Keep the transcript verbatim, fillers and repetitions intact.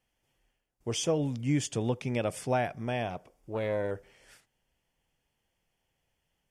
We're so used to looking at a flat map where